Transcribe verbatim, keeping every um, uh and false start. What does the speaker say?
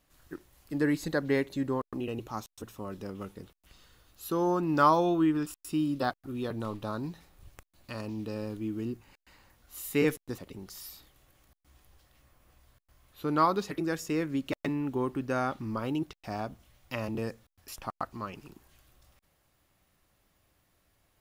in the recent updates you don't need any password for the worker. So now we will see that we are now done, and uh, we will save the settings. So now the settings are saved. We can go to the mining tab and uh, start mining.